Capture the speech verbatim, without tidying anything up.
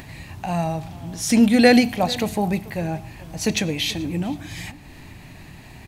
uh, singularly claustrophobic uh, situation, you know.